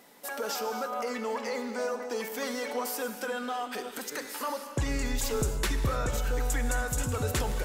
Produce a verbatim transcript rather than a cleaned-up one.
Special met honderdéén weer op tv, ik was in trainen. Hey bitch, kijk naar mijn t-shirt, die patch, ik vind het, dat is dom.